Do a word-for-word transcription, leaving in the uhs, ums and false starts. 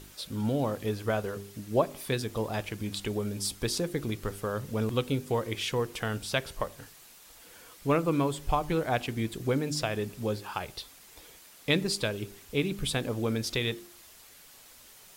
more is rather what physical attributes do women specifically prefer when looking for a short-term sex partner. One of the most popular attributes women cited was height. In the study, eighty percent of women stated